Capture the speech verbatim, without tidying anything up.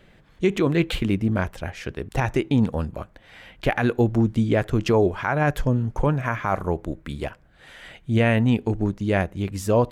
یک جمله کلیدی مطرح شده تحت این عنوان که العبودیت جوهرتون کنه هر ربوبیه، یعنی عبودیت یک ذات